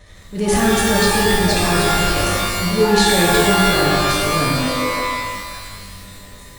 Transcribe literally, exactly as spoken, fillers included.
With his hands thrust deep in his trouser pockets, and Rory strode to one eye across the room.